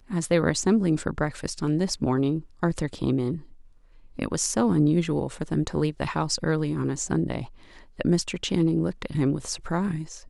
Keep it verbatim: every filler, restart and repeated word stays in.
As they were assembling for breakfast on this morning, Arthur came in. It was so unusual for them to leave the house early on a Sunday that Mister Channing looked at him with surprise.